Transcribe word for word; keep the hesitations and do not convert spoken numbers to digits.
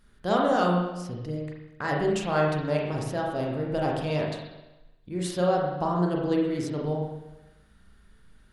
"No, no," said Dick. "I've been trying to make myself angry, but I can't. You're so abominably reasonable."